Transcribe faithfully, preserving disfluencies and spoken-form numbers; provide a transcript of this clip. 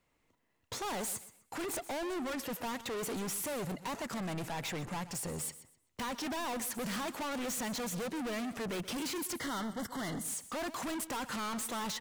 Plus, Quince only works with factories that use safe and ethical manufacturing practices. Pack your bags with high-quality essentials you'll be wearing for vacations to come with Quince. Go to quince.com slash